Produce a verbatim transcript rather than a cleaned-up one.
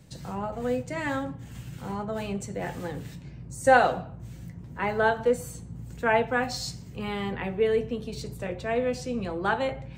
all the way down, all the way into that lymph. So I love this dry brush, and I really think you should start dry brushing. You'll love it.